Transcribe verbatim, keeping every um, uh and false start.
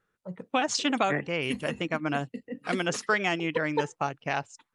Like a question about Gage. I think I'm gonna I'm gonna spring on you during this podcast.